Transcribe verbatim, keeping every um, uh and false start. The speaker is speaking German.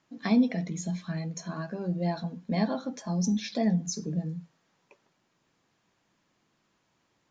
An einiger dieser freien Tage wären mehrere tausend Stellen zu gewinnen.